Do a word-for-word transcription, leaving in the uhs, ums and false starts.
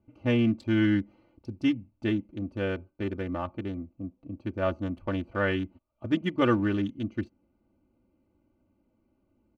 keen to to dig deep into B two B marketing in, in two thousand twenty-three. I think you've got a really interesting